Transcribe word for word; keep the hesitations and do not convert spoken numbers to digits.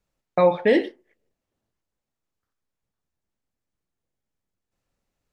Auch nicht?